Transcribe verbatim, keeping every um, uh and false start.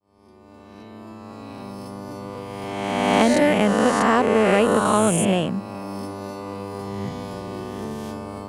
Enter and put copyright on name.